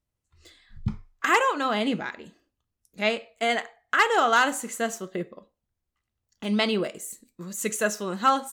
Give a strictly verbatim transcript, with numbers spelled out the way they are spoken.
I don't know anybody. Okay. And I know a lot of successful people in many ways, successful in health,